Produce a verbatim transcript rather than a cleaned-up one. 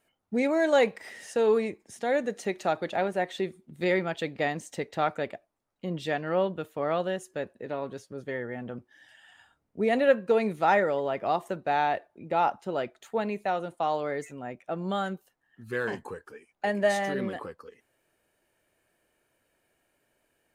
We were like, so we started the TikTok, which I was actually very much against TikTok, like in general before all this, but it all just was very random. We ended up going viral, like off the bat. We got to like twenty thousand followers in like a month. Very quickly. And then extremely quickly.